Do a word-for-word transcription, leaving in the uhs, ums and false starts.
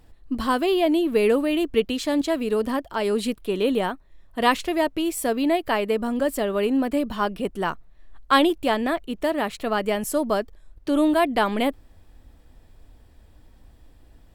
भावे यांनी वेळोवेळी ब्रिटिशांच्या विरोधात आयोजित केलेल्या राष्ट्रव्यापी सविनय कायदेभंग चळवळींमध्ये भाग घेतला आणि त्यांना इतर राष्ट्रवाद्यांसोबत तुरुंगात डांबण्यात.